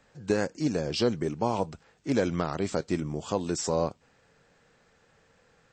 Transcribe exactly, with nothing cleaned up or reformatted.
أدى إلى جلب البعض إلى المعرفة المخلصة.